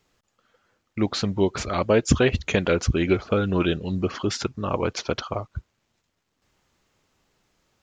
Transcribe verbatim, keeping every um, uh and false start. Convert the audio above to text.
Luxemburgs Arbeitsrecht kennt als Regelfall nur den unbefristeten Arbeitsvertrag.